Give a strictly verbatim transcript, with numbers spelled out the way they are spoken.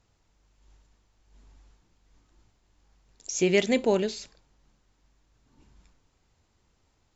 северный полюс